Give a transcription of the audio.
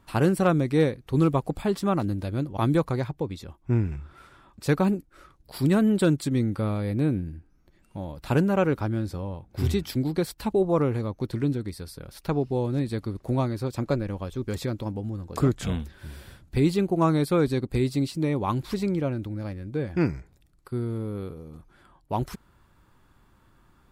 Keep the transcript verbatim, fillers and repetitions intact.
다른 사람에게 돈을 받고 팔지만 않는다면 완벽하게 합법이죠. 음. 제가 한 구 년 전쯤인가에는 어, 다른 나라를 가면서 굳이 음. 중국에 스탑오버를 해갖고 들른 적이 있었어요. 스탑오버는 이제 그 공항에서 잠깐 내려가지고 몇 시간 동안 머무는 거죠. 그렇죠. 음. 베이징 공항에서 이제 그 베이징 시내에 왕푸징이라는 동네가 있는데, 음. 그, 왕푸,